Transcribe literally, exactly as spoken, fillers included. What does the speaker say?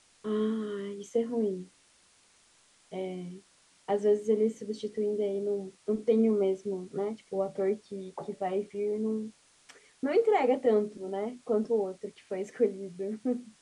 Ah, isso é ruim. É, às vezes eles substituindo aí não, não tem o mesmo, né? Tipo, o ator que, que vai vir não, não entrega tanto, né? Quanto o outro que foi escolhido.